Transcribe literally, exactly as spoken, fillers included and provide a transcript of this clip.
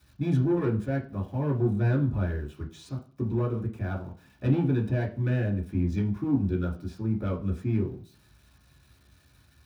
These were, in fact, the horrible vampires which sucked the blood of the cattle, and even attacked man if he is imprudent enough to sleep out in the fields.